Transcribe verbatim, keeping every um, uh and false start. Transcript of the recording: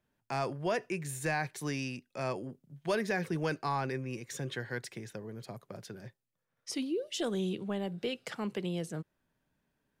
Uh, what exactly uh, what exactly went on in the Accenture Hertz case that we're going to talk about today? So usually when a big company is